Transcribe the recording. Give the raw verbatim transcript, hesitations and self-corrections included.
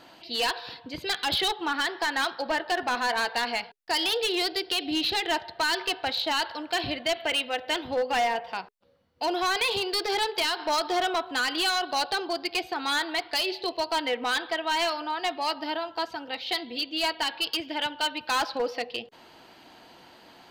किया, जिसमें अशोक महान का नाम उभर कर बाहर आता है। कलिंग युद्ध के भीषण रक्तपात के पश्चात उनका हृदय परिवर्तन हो गया था। उन्होंने हिंदू धर्म त्याग बौद्ध धर्म अपना लिया और गौतम बुद्ध के समान में कई स्तूपों का निर्माण करवाया। उन्होंने बौद्ध धर्म का संरक्षण भी दिया ताकि इस धर्म का विकास हो सके।